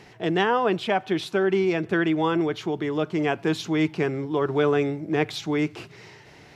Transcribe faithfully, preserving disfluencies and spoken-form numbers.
And now in chapters thirty and thirty-one, which we'll be looking at this week and, Lord willing, next week,